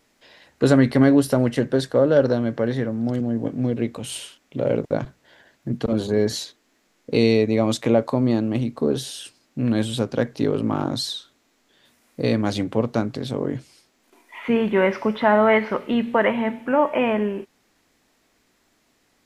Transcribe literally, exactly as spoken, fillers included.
Pues a mí que me gusta mucho el pescado, la verdad me parecieron muy, muy, bu- muy ricos, la verdad. Entonces, eh, digamos que la comida en México es uno de sus atractivos más, eh, más importantes, obvio. Sí, yo he escuchado eso. Y por ejemplo, el,